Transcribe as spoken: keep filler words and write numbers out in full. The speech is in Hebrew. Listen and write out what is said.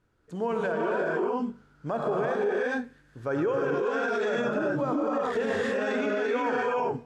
אתמול להיום, מה קורה? ויאמר אדוני אליהם, פרו הפניכם נעים היום.